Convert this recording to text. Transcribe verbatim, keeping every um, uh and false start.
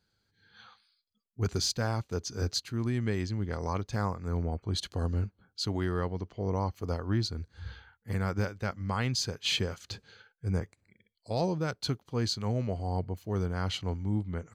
with a staff that's that's truly amazing. We got a lot of talent in the Omaha Police Department, so we were able to pull it off for that reason. And uh, that that mindset shift, and that all of that took place in Omaha before the national movement